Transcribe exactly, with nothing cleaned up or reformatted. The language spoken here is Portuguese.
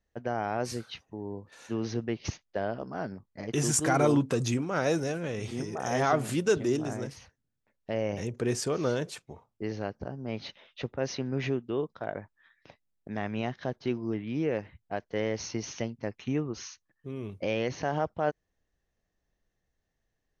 da Ásia, tipo, do Uzbequistão, mano, é Esses tudo caras louco. lutam demais, né, velho? É Demais, a mano, vida deles, né? demais. É É, impressionante, pô. exatamente. Tipo assim, no judô, cara, na minha categoria, até sessenta quilos, Hum. é essa rapaziada